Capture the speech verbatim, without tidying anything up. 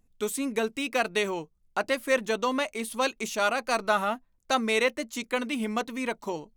ਤੁਸੀਂ ਗ਼ਲਤੀ ਕਰਦੇ ਹੋ ਅਤੇ ਫਿਰ ਜਦੋਂ ਮੈਂ ਇਸ ਵੱਲ ਇਸ਼ਾਰਾ ਕਰਦਾ ਹਾਂ ਤਾਂ ਮੇਰੇ 'ਤੇ ਚੀਕਣ ਦੀ ਹਿੰਮਤ ਵੀ ਰੱਖੋ।